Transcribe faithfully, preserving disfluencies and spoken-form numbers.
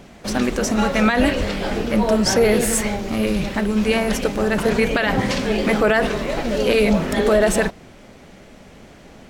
Los ámbitos en Guatemala, entonces eh, algún día esto podrá servir para mejorar eh, y poder hacer